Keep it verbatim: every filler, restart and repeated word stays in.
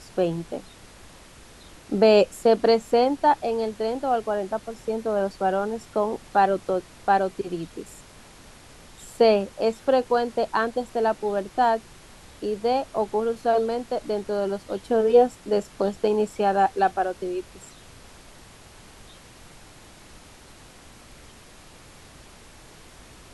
veinte. B. Se presenta en el treinta o el cuarenta por ciento de los varones con parotiritis. C. Es frecuente antes de la pubertad. Y D. Ocurre usualmente dentro de los ocho días después de iniciada la parotiritis.